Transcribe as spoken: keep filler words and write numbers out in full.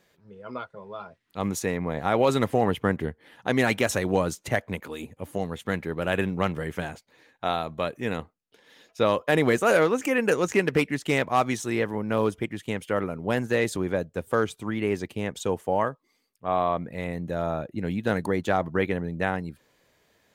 me. I'm not going to lie. I'm the same way. I wasn't a former sprinter. I mean, I guess I was technically a former sprinter, but I didn't run very fast. Uh, but, you know. So anyways, let, let's get into let's get into Patriots camp. Obviously, everyone knows Patriots camp started on Wednesday. So we've had the first three days of camp so far. Um, and, uh, you know, you've done a great job of breaking everything down. You've